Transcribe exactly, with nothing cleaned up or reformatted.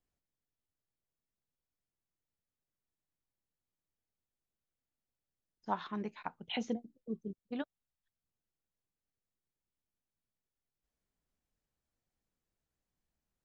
صح، عندك حق، وتحس ان انت وصلت له.